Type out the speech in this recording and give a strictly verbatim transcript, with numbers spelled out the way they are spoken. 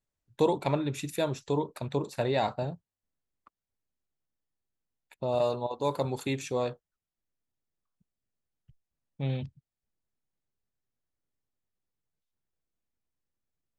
الطرق كمان اللي مشيت فيها مش طرق، كان طرق سريعة، فاهم؟ فالموضوع كان مخيف شوية. مم.